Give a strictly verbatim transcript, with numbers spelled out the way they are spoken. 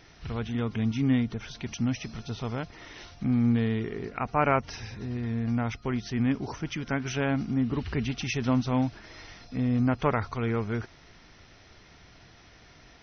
prowadzili oględziny i te wszystkie czynności procesowe. Aparat nasz policyjny uchwycił także grupkę dzieci siedzącą na torach kolejowych.